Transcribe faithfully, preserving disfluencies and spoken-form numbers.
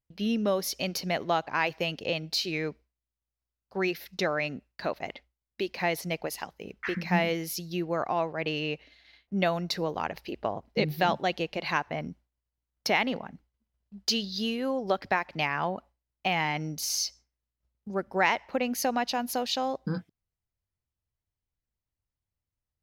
the most intimate look, I think, into grief during COVID because Nick was healthy, because mm-hmm. you were already known to a lot of people. It mm-hmm. felt like it could happen to anyone. Do you look back now and regret putting so much on social? Mm-hmm.